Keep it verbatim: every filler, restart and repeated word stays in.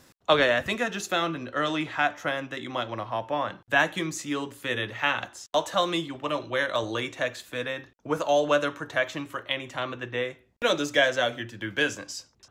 Okay, I think I just found an early hat trend that you might want to hop on. Vacuum sealed fitted hats. I'll tell me you wouldn't wear a latex fitted with all weather protection for any time of the day. You know this guy's out here to do business.